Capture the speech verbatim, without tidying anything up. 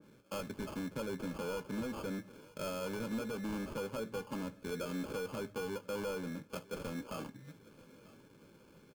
artificial intelligence or automation, uh, you have never been so hyper-connected and so hyper-alone at the same time.